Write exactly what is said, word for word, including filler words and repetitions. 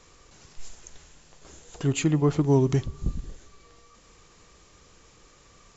включи любовь и голуби